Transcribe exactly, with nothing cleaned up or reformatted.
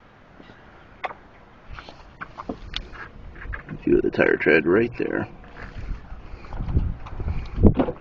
A few of the tire tread right there.